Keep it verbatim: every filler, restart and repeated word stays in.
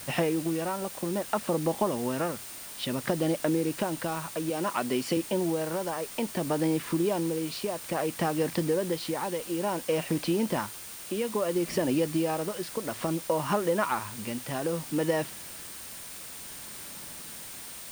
waxay ugu yaraan la kulmeen afar boqol oo weerar shabakadani Ameerikaanka ah ayaana cadeysay in weerarada ay inta badan fuliyaan maleeshiyaadka ay taageerto dawladda Shiicada Iiraan ee Xuutiyiinta iyagoo adeegsanaya diyaarado isku dhafan oo hal dhinac ah gantaalo madaaf